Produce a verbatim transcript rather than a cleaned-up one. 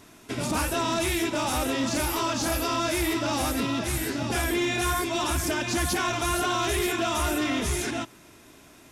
فدایی داری چه عاشقایی داری بمیرم واسه چه کربلایی داری